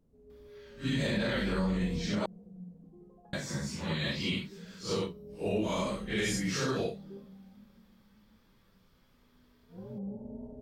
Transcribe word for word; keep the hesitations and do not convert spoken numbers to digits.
Pre-pandemic, there were only jobs since twenty nineteen. So, oh, uh, it basically tripled.